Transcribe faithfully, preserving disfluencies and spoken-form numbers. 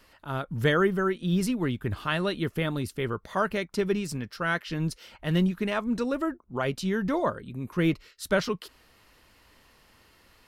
Uh, very, very easy, where you can highlight your family's favorite park activities and attractions, and then you can have them delivered right to your door. You can create special